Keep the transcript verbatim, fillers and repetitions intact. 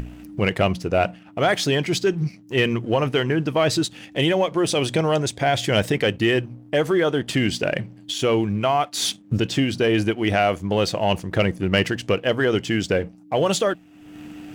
when it comes to that. I'm actually interested in one of their new devices. And you know what, Bruce? I was going to run this past you, and I think I did. Every other Tuesday, so not the Tuesdays that we have Melissa on from Cutting Through the Matrix, but every other Tuesday, I want to start